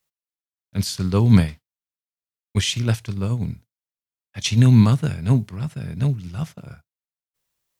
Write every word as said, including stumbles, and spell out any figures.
And Salome, was she left alone? Had she no mother, no brother, no lover?